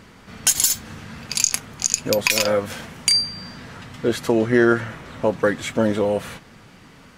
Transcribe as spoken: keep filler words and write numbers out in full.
You also have this tool here, help break the springs off.